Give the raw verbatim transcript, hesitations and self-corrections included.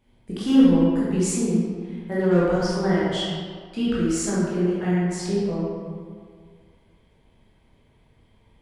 The keyhole could be seen, and the robust ledge, deeply sunk in the iron staple.